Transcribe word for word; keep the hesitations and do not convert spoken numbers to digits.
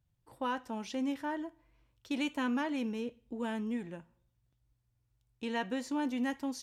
croient en général qu'il est un mal-aimé ou un nul. Il a besoin d'une attention